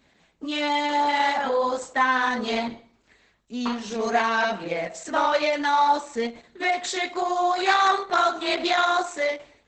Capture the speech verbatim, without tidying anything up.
nie ustanie. I żurawie w swoje nosy wykrzykują pod niebiosy.